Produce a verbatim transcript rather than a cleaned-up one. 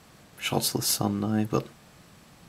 Shots of the sun now, but